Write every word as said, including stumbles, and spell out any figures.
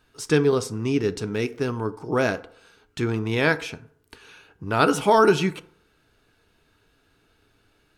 stimulus needed to make them regret doing the action. Not as hard as you